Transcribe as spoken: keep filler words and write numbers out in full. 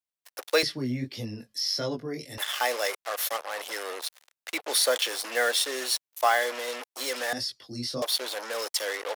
the place where you can celebrate and highlight our frontline heroes, people such as nurses, firemen, E M S, police officers, and military. It'll